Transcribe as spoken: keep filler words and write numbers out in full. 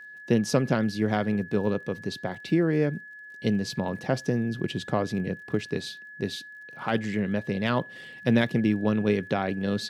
then sometimes you're having a buildup of this bacteria in the small intestines, which is causing you to push this, this hydrogen and methane out. And that can be one way of diagnosing